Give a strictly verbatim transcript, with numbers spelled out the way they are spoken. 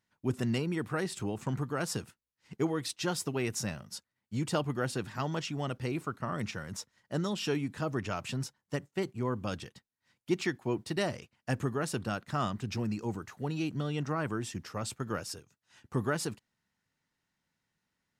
with the Name Your Price tool from Progressive. It works just the way it sounds. You tell Progressive how much you want to pay for car insurance, and they'll show you coverage options that fit your budget. Get your quote today at Progressive dot com to join the over twenty-eight million drivers who trust Progressive. Progressive.